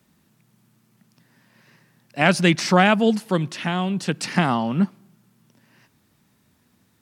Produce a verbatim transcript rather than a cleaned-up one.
As they traveled from town to town,